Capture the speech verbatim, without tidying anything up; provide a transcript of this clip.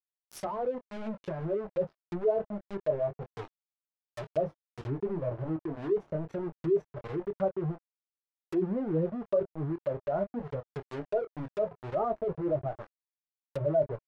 सारे news channel बस TRP की परवाह करते हैं, बस रेटिंग बढ़ाने के लिए सनसनीखेज खबरें दिखाते हैं। इन्हें यह भी फर्क नहीं पड़ता कि जब से पेपर उन पर बुरा असर हो रहा है। पहला जब